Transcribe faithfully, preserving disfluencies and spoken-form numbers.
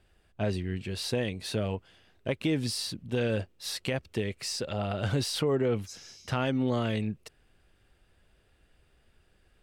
as you were just saying. So that gives the skeptics uh, a sort of timeline